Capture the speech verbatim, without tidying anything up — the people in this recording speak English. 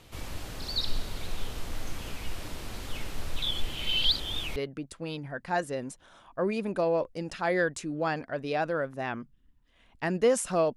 Between her cousins, or even go entire to one or the other of them. And this hope